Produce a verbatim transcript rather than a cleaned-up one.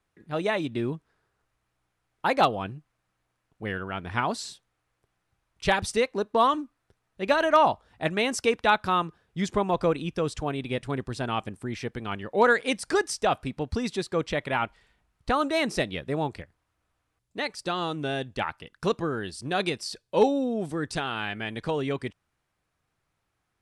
Hell yeah, you do. I got one. Wear it around the house. Chapstick, lip balm. They got it all. At manscaped dot com, use promo code ethos twenty to get twenty percent off and free shipping on your order. It's good stuff, people. Please just go check it out. Tell them Dan sent you. They won't care. Next on the docket, Clippers, Nuggets, overtime, and Nikola Jokic